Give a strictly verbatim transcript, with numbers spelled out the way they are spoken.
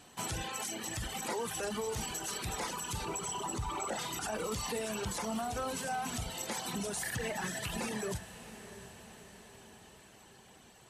Usted al hotel Zona Rosa, no sé, aquí lo